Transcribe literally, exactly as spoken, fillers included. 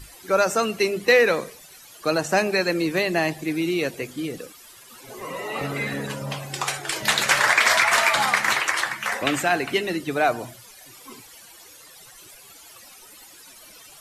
Corazón tintero, con la sangre de mis venas escribiría te quiero. González, ¿quién me ha dicho bravo?